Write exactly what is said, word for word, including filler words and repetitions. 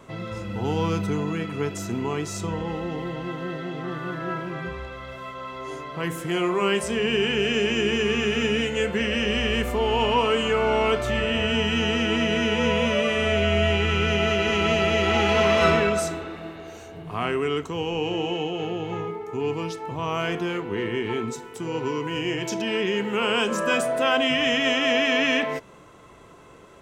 All the regrets in my soul I feel rising before your tears. I will go, pushed by the winds, to meet demands destiny.